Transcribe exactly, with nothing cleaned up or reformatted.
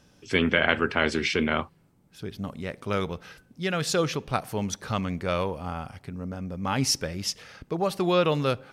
thing that advertisers should know. So it's not yet global. You know, social platforms come and go. Uh, I can remember MySpace. But what's the word on the